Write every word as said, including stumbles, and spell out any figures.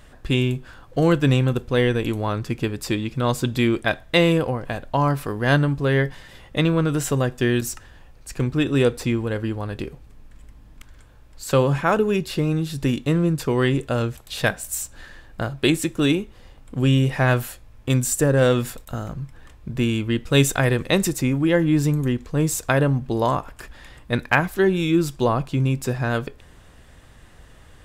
P, or the name of the player that you want to give it to. You can also do at A or at R for random player, any one of the selectors. It's completely up to you, whatever you want to do. So how do we change the inventory of chests? Uh, basically, we have, instead of um, the replace item entity, we are using replace item block. And after you use block, you need to have